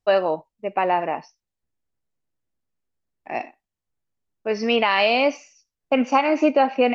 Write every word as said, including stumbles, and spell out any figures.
Juego de palabras. Eh, pues mira, es pensar en situaciones